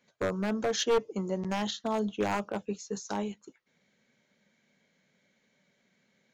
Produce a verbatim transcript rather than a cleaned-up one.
for membership in the National Geographic Society.